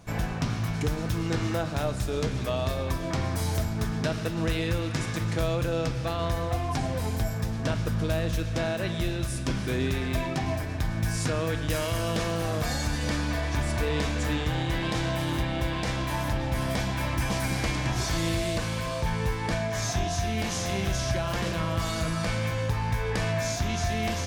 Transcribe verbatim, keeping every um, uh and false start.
Garden in the house of love. Nothing real, just a coat of arms. Not the pleasure that I used to be. So young, just eighteen. She, she, she, she, shine on. She, she,